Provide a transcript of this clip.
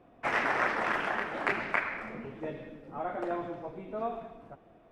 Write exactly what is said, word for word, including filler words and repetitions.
Bien, ahora cambiamos un poquito.